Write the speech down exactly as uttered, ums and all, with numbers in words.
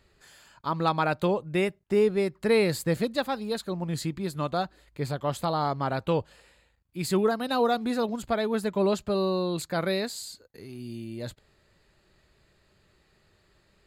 amb la Marató de T V tres. De fet, ja fa dies que el municipi es nota que s'acosta a la Marató. I segurament hauran vist alguns paraigües de colors pels carrers i es